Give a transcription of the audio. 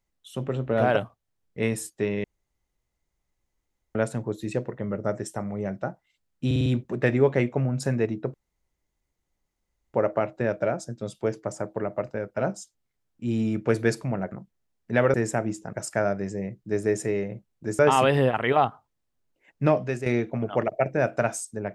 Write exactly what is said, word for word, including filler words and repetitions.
súper, súper alta. Claro. Este, la en justicia porque en verdad está muy alta. Y pues, te digo que hay como un senderito por la parte de atrás, entonces puedes pasar por la parte de atrás y pues ves como la, ¿no? Y la verdad es esa vista cascada desde, desde ese... Desde Ah, ese ¿ves desde arriba? no, desde como por No. la parte de atrás de la